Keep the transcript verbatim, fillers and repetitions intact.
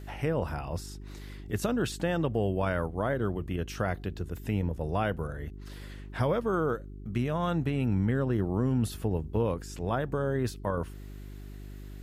Hale House, it's understandable why a writer would be attracted to the theme of a library. However, beyond being merely rooms full of books, libraries are